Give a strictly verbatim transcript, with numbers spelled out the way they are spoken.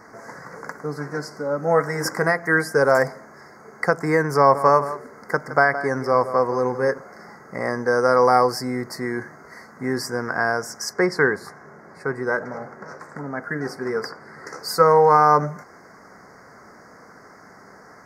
Those are just uh, more of these connectors that I cut the ends off of, cut the back ends off of a little bit, and uh, that allows you to use them as spacers. Showed you that in my, one of my previous videos. So um,